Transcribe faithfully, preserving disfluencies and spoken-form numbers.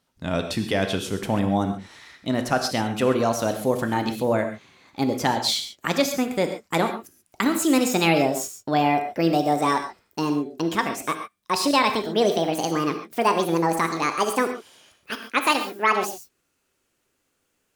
Uh, two catches for twenty-one. And a touchdown. Jordy also had four for ninety-four and a touch. I just think that I don't I don't see many scenarios where Green Bay goes out and, and covers. A, a shootout, I think, really favors Atlanta for that reason that I was talking about. I just don't... Outside of Rodgers